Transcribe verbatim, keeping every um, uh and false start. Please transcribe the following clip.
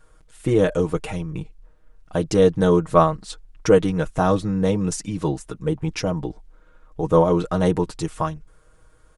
Fear overcame me. I dared no advance, dreading a thousand nameless evils that made me tremble, although I was unable to define.